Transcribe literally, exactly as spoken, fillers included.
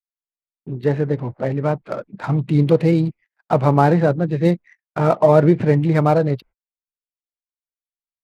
जैसे देखो पहली बात अ, हम तीन तो थे ही. अब हमारे साथ ना जैसे अ, और भी फ्रेंडली हमारा नेचर